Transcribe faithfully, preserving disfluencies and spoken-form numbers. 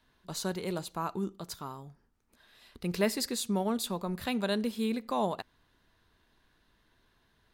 og så er det ellers bare ud og trave. Den klassiske small talk omkring, hvordan det hele går,